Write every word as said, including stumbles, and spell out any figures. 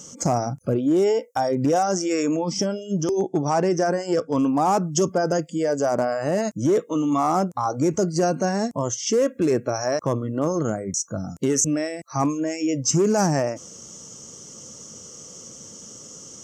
था। पर ये आइडियाज, ये इमोशन जो उभारे जा रहे हैं, ये उन्माद जो पैदा किया जा रहा है, ये उन्माद आगे तक जाता है और शेप लेता है कम्युनल राइट्स का। इसमें हमने ये झेला है